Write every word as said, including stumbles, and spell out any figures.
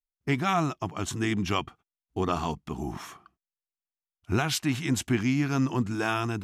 Egal ob als Nebenjob oder Hauptberuf. Lass dich inspirieren und lerne